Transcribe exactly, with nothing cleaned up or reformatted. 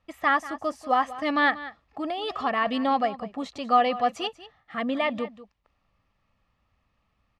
सासूको स्वास्थ्यमा कुनै खराबी नभएको पुष्टि गरेपछि हामीलाई ढुक्